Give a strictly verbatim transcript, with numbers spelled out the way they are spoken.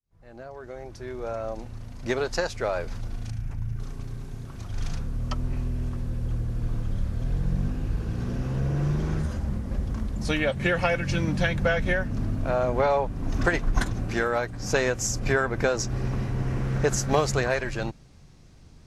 And now we're going to um, give it a test drive. So you got pure hydrogen in the tank back here? Uh, well, pretty pure. I say it's pure because it's mostly hydrogen.